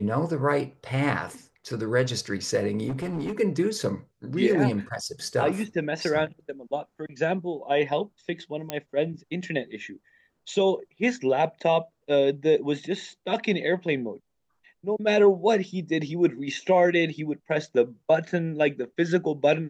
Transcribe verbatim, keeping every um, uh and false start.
you know the right path to the registry setting, you can you can do some really yeah. impressive stuff. I used to mess around so. with them a lot. For example, I helped fix one of my friend's internet issue. So his laptop uh, that was just stuck in airplane mode. No matter what he did, he would restart it. He would press the button, like the physical button